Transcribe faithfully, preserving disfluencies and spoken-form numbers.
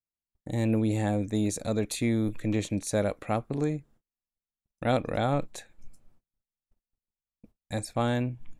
And we have these other two conditions set up properly. Route, route. That's fine.